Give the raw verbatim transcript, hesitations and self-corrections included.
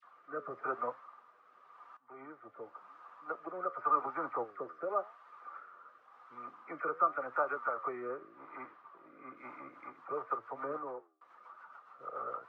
Непосредно близо toga. Budemo neposredno u blizini tog, tog sela. Interesantan je taj detalj koji je i, i, i, i profesor spomenuo.